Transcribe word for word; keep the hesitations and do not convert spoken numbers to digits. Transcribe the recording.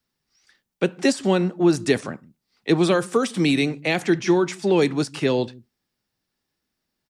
But this one was different. It was our first meeting after George Floyd was killed